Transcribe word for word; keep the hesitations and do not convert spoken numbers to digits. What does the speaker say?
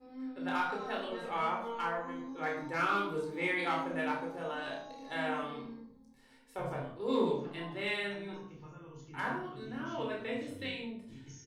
The acapella was off. I remember, like, Dom was very off in that acapella. Um, so I was like, ooh. And then, I don't know, like, they just seemed